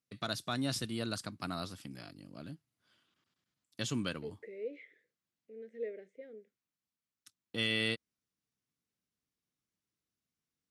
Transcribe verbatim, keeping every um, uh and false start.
para España serían las campanadas de fin de año, ¿vale? Es un verbo. Ok. Una celebración. Eh...